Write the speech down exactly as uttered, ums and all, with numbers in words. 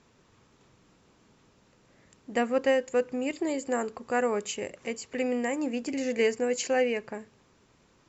да вот этот вот мир наизнанку короче эти племена не видели железного человека